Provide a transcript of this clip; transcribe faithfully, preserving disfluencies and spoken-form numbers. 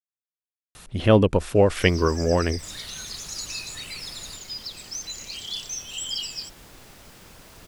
He held up a forefinger of warning.